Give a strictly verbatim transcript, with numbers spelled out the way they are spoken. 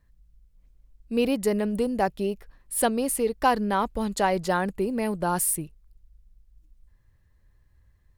ਮੇਰੇ ਜਨਮਦਿਨ ਦਾ ਕੇਕ ਸਮੇਂ ਸਿਰ ਘਰ ਨਾ ਪਹੁੰਚਾਏ ਜਾਣ 'ਤੇ ਮੈਂ ਉਦਾਸ ਸੀ।